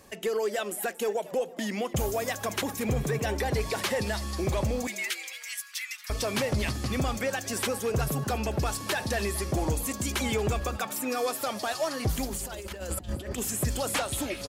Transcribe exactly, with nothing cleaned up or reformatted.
Gero ya mzake wa Bobby moto wayaka mputhi mumvega ngale gahena ungamuwi chamenya ni mambela chizwezwe ngasuka mbabastata nizigolo city iyo ngamba kapsinga wasampa only two siders tusisitwa zazu